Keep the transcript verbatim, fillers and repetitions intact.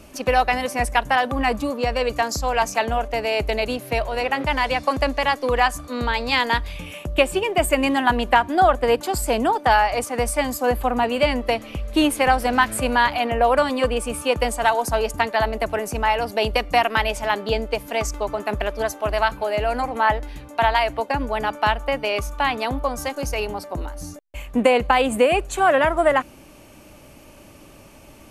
Si però cae sin descartar alguna lluvia débil tan solo hacia el norte de Tenerife o de Gran Canaria, con temperaturas mañana que siguen descendiendo en la mitad norte. De hecho, se nota ese descenso de forma evidente. quince grados de máxima en Logroño, diecisiete en Zaragoza, hoy están claramente por encima de los veinte. Permanece el ambiente fresco con temperaturas por debajo de lo normal para la época en buena parte de España. Un consejo y seguimos con más. Del país, de hecho, a lo largo de la